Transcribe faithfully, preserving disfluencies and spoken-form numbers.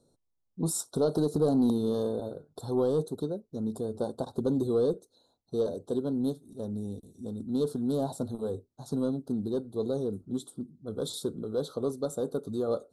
بص، القراءة كده كده يعني آه، كهوايات وكده، يعني ك- تحت بند هوايات. هي تقريبا مية يعني يعني مية في المية أحسن هواية. أحسن هواية ممكن بجد والله. هي مش ما بقاش ما بقاش خلاص بقى ساعتها تضييع وقت.